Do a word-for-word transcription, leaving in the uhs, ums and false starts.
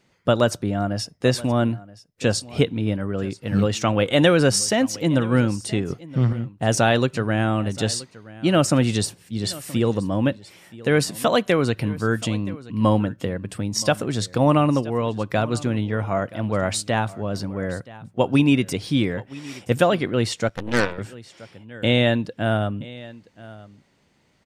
But let's be honest, this one honest, just one hit me in a really in a really strong way. And there was a sense in the room too. Mm-hmm. As I looked around and just, you know, sometimes you just you just feel the moment. There was felt like there was a converging moment there between stuff that was just going on in the world, what God was doing in your heart, and where our staff was and where what we needed to hear. It felt like it really struck a nerve. And um